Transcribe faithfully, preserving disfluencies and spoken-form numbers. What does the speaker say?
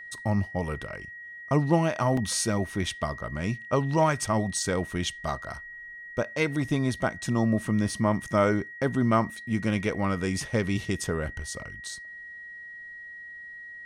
on holiday. A right old selfish bugger, me. A right old selfish bugger. But everything is back to normal from this month, though. Every month you're going to get one of these heavy hitter episodes.